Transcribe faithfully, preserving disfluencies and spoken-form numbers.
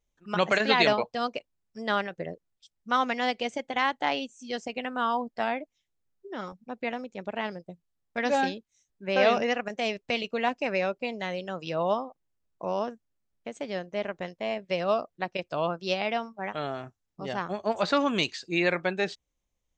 Ma- No es perdes tu Claro, tiempo. tengo que, no, no, pero más o menos de qué se trata y si yo sé que no me va a gustar, no, no pierdo mi tiempo realmente. Pero Ya, sí, está veo y bien. de repente hay películas que veo que nadie no vio o qué sé yo, de repente veo las que todos vieron, ¿verdad? Ah, O ya. sea, O- o- Eso es un mix. Y de repente